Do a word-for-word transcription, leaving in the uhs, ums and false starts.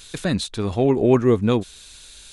offense to the whole order of no